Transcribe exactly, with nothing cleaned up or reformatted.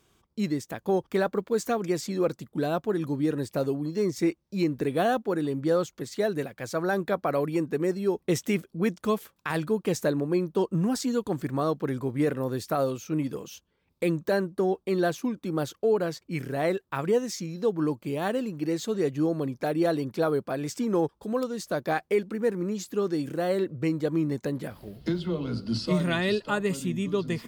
y destacó que la propuesta habría sido articulada por el gobierno estadounidense y entregada por el enviado especial de la Casa Blanca para Oriente Medio, Steve Witkoff, algo que hasta el momento no ha sido confirmado por el gobierno de Estados Unidos. En tanto, en las últimas horas, Israel habría decidido bloquear el ingreso de ayuda humanitaria al enclave palestino, como lo destaca el primer ministro de Israel, Benjamin Netanyahu. Israel ha decidido dejar